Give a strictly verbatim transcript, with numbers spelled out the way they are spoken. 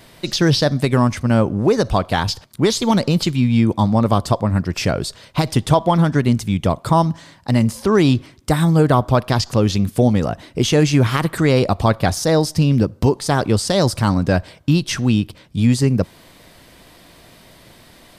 six or a seven figure entrepreneur with a podcast, we actually want to interview you on one of our top one hundred shows. Head to top one hundred interview dot com, and then three, download our podcast closing formula. It shows you how to create a podcast sales team that books out your sales calendar each week using the